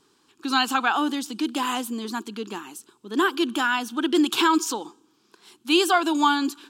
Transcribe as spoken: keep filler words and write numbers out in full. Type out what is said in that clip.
Because when I talk about, oh, there's the good guys and there's not the good guys. Well, the not good guys would have been the council. These are the ones